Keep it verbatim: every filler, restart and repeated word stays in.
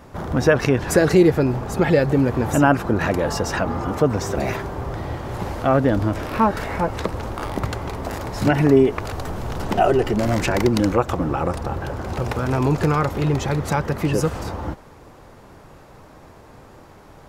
مساء الخير. مساء الخير يا فندم، اسمح لي اقدم لك نفسي. انا عارف كل حاجه يا استاذ حمد، اتفضل استريح. اقعد يا نهار. حاضر حاضر. اسمح لي اقول لك ان انا مش عاجبني الرقم اللي عرضته على هذا. طب انا ممكن اعرف ايه اللي مش عاجب سعادتك فيه بالظبط؟